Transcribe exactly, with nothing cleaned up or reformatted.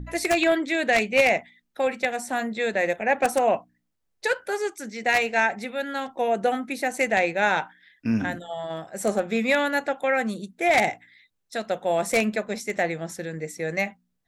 私がよんじゅう代で、かおりちゃんがさんじゅう代だから、やっぱそう、ちょっとずつ時代が、自分のこう、ドンピシャ世代が、うん、あの、そうそう、微妙なところにいて、ちょっとこう、選曲してたりもするんですよね。